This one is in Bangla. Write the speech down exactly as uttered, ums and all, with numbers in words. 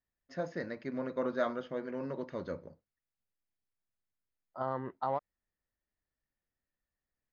ইচ্ছা আছে? নাকি মনে করো যে আমরা সবাই মিলে অন্য কোথাও যাবো? আম আমার